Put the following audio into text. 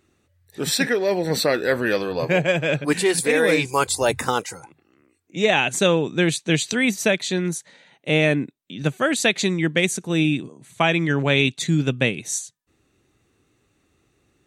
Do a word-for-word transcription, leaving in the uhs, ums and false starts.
There's secret levels inside every other level. Which is very Anyways, much like Contra. Yeah, so there's there's three sections, and the first section, you're basically fighting your way to the base.